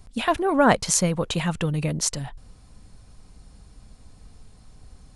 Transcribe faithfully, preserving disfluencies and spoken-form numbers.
You have no right to say what you have done against her.